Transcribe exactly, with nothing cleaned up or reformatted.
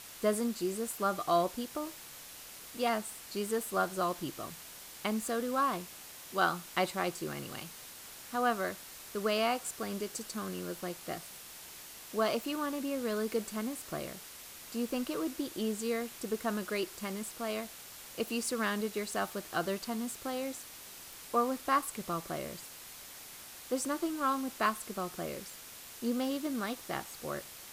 Doesn't Jesus love all people? Yes, Jesus loves all people. And so do I. Well, I try to anyway. However, the way I explained it to Tony was like this. What if you want to be a really good tennis player? Do you think it would be easier to become a great tennis player if you surrounded yourself with other tennis players or with basketball players? There's nothing wrong with basketball players. You may even like that sport.